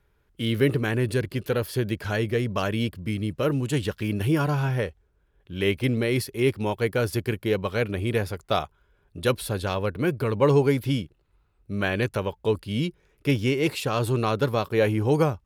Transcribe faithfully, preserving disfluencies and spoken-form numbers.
Event manager کی طرف سے دکھائی گئی باریک بینی پر مجھے یقین نہیں آ رہا ہے، لیکن میں اس ایک موقع کا ذکر کیے بغیر نہیں رہ سکتا جب سجاوٹ میں گڑبڑ ہو گئی تھی۔ میں نے توقع کی کہ یہ ایک شاذ و نادر واقعہ ہی ہوگا۔